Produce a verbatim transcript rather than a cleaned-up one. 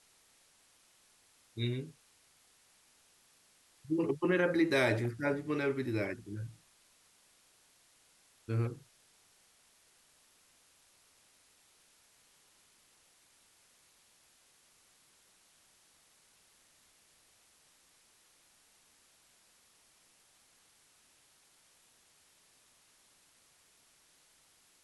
Uhum. Vu- Vulnerabilidade, um estado de vulnerabilidade, né? Uhum.